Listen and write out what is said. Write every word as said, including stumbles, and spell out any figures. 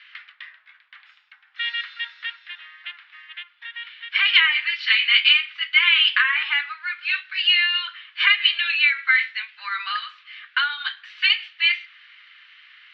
Hey guys, it's Shayna, and today I have a review for you. Happy New Year first and foremost. Um, since this